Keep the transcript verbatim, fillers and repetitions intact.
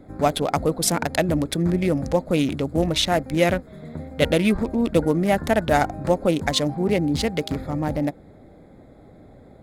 wato akwai kusan akalla mutum miliyan bakwai da goma sha biyar da ɗari hudu da goma tara da bakwai a jamhuriyar Nijar da ke fama da